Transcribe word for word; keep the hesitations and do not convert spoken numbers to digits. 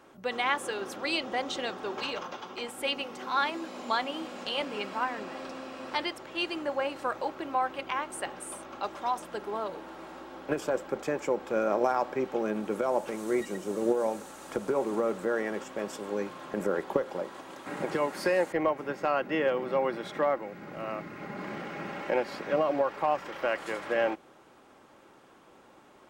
Bonasso's reinvention of the wheel is saving time, money, and the environment. And it's paving the way for open market access across the globe. This has potential to allow people in developing regions of the world to build a road very inexpensively and very quickly. Until Sam came up with this idea, it was always a struggle. Uh, and it's a lot more cost effective than